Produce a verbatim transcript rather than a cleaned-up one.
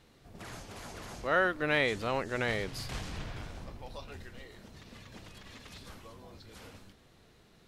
Where are grenades? I want grenades. A whole lot of grenades.